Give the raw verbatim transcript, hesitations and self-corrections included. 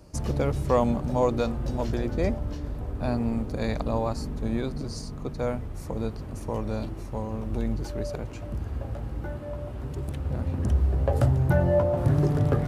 Scooter from Modern Mobility, and they allow us to use this scooter for the for the for doing this research. Yeah.